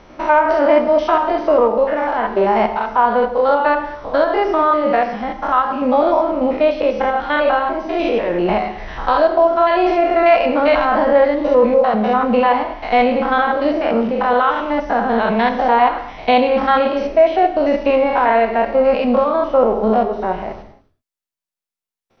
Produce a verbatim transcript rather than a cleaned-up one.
दो शाखें स्वरूपों का दिया है उनतीस मामले दर्ज हैं, साथ ही नौ और मुख्य क्षेत्र क्षेत्र दिया है। अगर कोतवाली क्षेत्र में इन्होंने आधा दर्जन चोरियों को अंजाम दिया है। एनवी थाना पुलिस ने उनकी तलाश में सघन अभियान चलाया। एनवी थाने की स्पेशल पुलिस टीम ने कार्रवाई करते हुए इन दोनों स्वरूपों का दबोचा है।